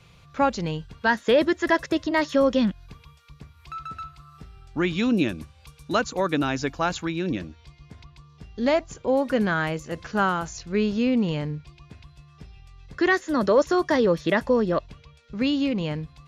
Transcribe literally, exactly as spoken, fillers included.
progeny は生物学的な表現。Reunion. Let's organize a class reunion. Let's organize a class reunion. クラスの同窓会を開こうよ。Reunion